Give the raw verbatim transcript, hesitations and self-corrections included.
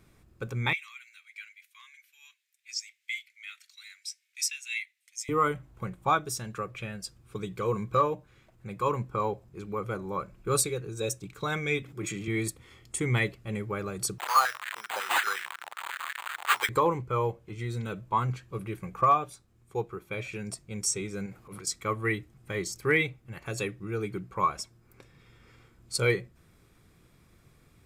But the main item that we're going to be farming for is the big mouth clams. This has a zero point five percent drop chance for the golden pearl, and the golden pearl is worth a lot. You also get the zesty clam meat, which is used to make a new waylaid supply in phase three. The golden pearl is used in a bunch of different crafts for professions in Season of Discovery phase three, and it has a really good price. So